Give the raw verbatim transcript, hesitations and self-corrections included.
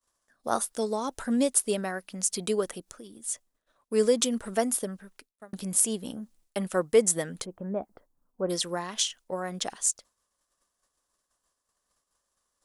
Whilst the law permits the Americans to do what they please, religion prevents them from conceiving and forbids them to commit what is rash or unjust.